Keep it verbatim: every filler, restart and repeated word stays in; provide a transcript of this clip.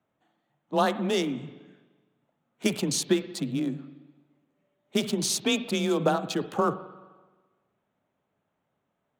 like me, he can speak to you. He can speak to you about your purpose.